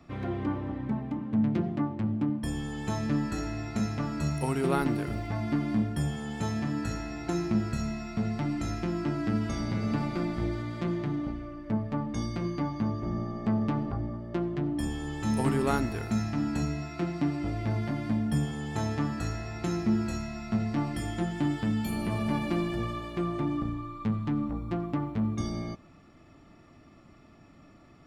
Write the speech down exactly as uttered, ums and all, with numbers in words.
Audiolandia. Audiolandia.